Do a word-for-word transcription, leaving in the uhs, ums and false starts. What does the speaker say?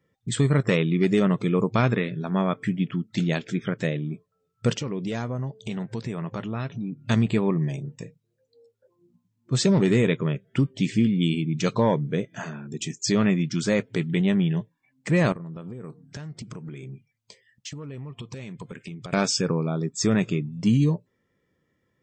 I suoi fratelli vedevano che loro padre l'amava più di tutti gli altri fratelli, perciò lo odiavano e non potevano parlargli amichevolmente. Possiamo vedere come tutti i figli di Giacobbe, ad eccezione di Giuseppe e Beniamino, crearono davvero tanti problemi. Ci volle molto tempo perché imparassero la lezione che Dio